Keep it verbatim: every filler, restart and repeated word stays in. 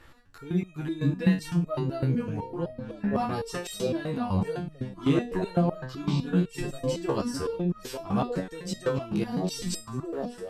그림 그리는데 참고한다는 명목으로 만화책 초단이 나오면 예쁘게 나온 그림들을 계속 찢어갔어요. 아마 그때 찢어간 게 한 칠십 분